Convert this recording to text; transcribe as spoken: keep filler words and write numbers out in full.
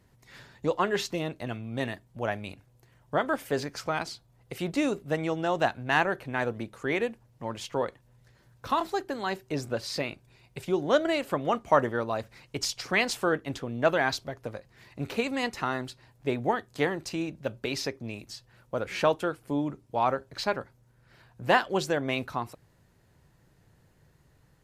You'll understand in a minute what I mean. Remember physics class? If you do, then you'll know that matter can neither be created nor destroyed. Conflict in life is the same. If you eliminate from one part of your life, it's transferred into another aspect of it. In caveman times, they weren't guaranteed the basic needs, whether shelter, food, water, et cetera. That was their main conflict.